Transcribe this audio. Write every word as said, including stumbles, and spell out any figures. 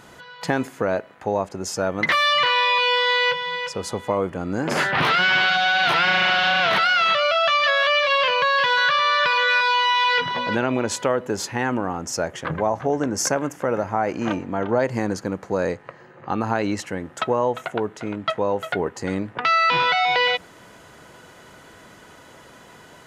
tenth fret, pull off to the seventh. So, so far we've done this. And then I'm going to start this hammer-on section. While holding the seventh fret of the high E, my right hand is going to play on the high E string twelve, fourteen, twelve, fourteen.